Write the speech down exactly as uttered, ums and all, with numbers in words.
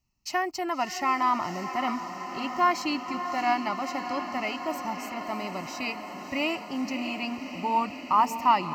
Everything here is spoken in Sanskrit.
काञ्चन वर्षाणाम् अनन्तरम् एकाशीत्युत्तरनवशतोत्तरैकसहस्रतमे वर्षे प्रे इञ्जिनीरिङ्ग् बोर्ड् आस्थायि।